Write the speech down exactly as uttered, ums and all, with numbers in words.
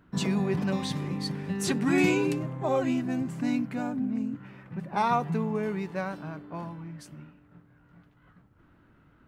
You with no space to breathe or even think of me, without the worry that I'd always leave.